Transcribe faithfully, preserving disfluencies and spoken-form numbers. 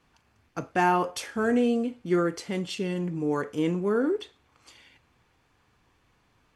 about turning your attention more inward